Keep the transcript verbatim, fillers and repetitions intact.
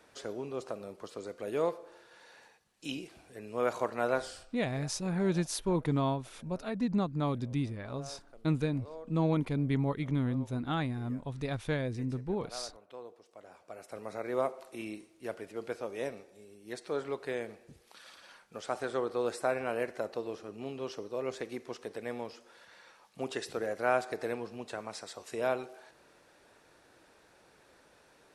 Segundo, estando en puestos de playoff. Yes, I heard it spoken of, but I did not know the details. And then, no one can be more ignorant than I am of the affairs in the Bourse. Para estar más arriba y, y al principio empezó bien. Y esto es lo que nos hace sobre todo estar en alerta a todo el mundo, sobre todo los equipos que tenemos mucha historia detrás, que tenemos mucha masa social.